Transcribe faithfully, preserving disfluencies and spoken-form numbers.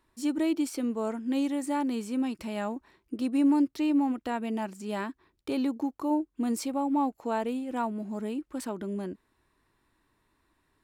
जिब्रै दिसेम्बर नैरोजा नैजि मायथाइयाव, गिबि मन्थ्रि ममता बेनार्जीआ तेलुगुखौ मोनसेबाव मावख'आरि राव महरै फोसावदोंमोन।